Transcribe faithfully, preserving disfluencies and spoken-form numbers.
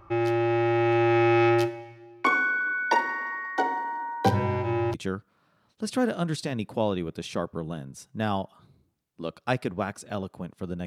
Let's try to understand equality with a sharper lens. Now, look, I could wax eloquent for the next